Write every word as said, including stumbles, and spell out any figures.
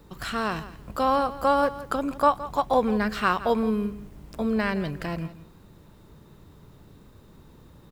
ค่ะก็ก็ก็ก็ก็อมนะคะอมอมนานเหมือนกัน